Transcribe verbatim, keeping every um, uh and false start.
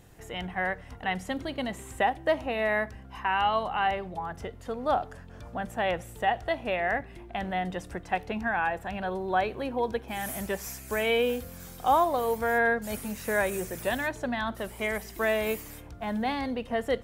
in her, and I'm simply going to set the hair how I want it to look. Once I have set the hair and then just protecting her eyes, I'm going to lightly hold the can and just spray all over, making sure I use a generous amount of hairspray. And then because it